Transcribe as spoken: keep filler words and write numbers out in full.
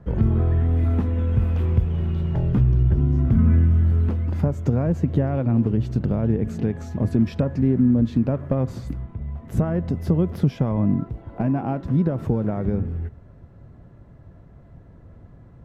Fast dreißig Jahre lang berichtet Radio X-Lex aus dem Stadtleben Mönchengladbachs. Zeit zurückzuschauen, eine Art Wiedervorlage.